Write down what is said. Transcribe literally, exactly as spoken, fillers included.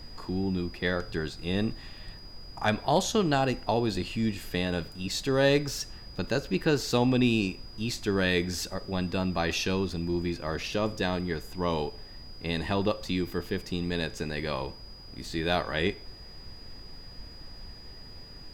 cool new characters in. I'm also not a, always a huge fan of Easter eggs, but that's because so many Easter eggs, are, when done by shows and movies, are shoved down your throat and held up to you for fifteen minutes, and they go, "You see that, right?"